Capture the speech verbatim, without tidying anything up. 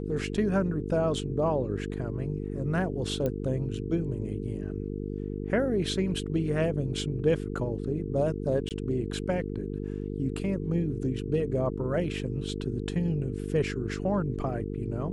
There's two hundred thousand dollars coming, and that will set things booming again. Harry seems to be having some difficulty, but that's to be expected. You can't move these big operations to the tune of Fisher's hornpipe, you know.